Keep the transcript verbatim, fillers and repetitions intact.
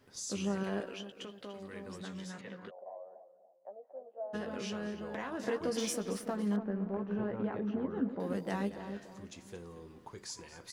že, že čo to znamená. Že práve preto sme sa dostali na ten bod, že ja už neviem povedať,